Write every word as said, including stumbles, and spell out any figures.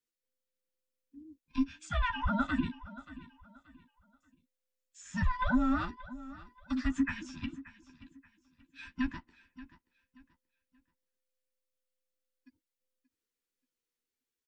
そうなの？するの？お恥ずかしい。なんか、